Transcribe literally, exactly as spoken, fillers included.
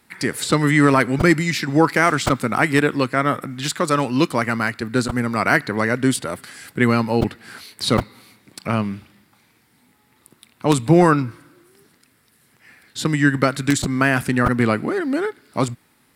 active. Some of you are like, well, maybe you should work out or something. I get it. Look, I don't, just because I don't look like I'm active doesn't mean I'm not active. Like, I do stuff. But anyway, I'm old. So um, I was born, some of you are about to do some math and you're going to be like, wait a minute. I was